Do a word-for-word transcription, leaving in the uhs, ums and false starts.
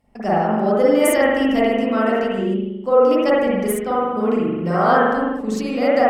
ಆಗ ಮೊದಲನೇ ಸರ್ತಿ ಖರೀದಿ ಮಾಡೋರಿಗೆ ಕೊಡ್ಲಿಕತ್ತಿದ್ ಡಿಸ್ಕೌಂಟ್ ನೋಡಿ ನಾನಂತೂ ಖುಷಿಲೇ